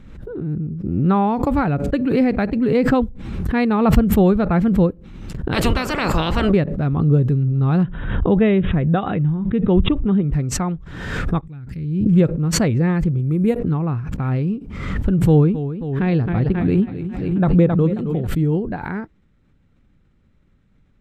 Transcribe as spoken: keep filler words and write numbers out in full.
nó có phải là tích lũy hay tái tích lũy hay không, hay nó là phân phối và tái phân phối. À, chúng ta rất là khó phân biệt. Và mọi người từng nói là ok, phải đợi nó cái cấu trúc nó hình thành xong, hoặc là cái việc nó xảy ra thì mình mới biết nó là tái phân phối hay là tái tích lũy. Đặc biệt đối với cổ phiếu đã